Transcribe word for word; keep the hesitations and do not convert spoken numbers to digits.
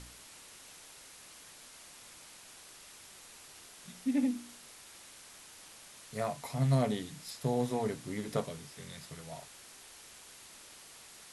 いや、かなり想像力豊かですよね、それは。